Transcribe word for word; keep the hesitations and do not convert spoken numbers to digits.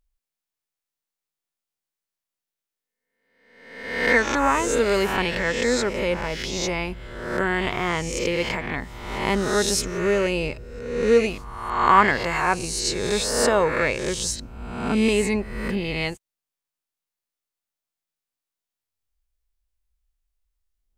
Character-wise, the really funny characters are played by P J Byrne and David Koechner, and we're just really, really honored to have these two. They're so great. They're just amazing comedians.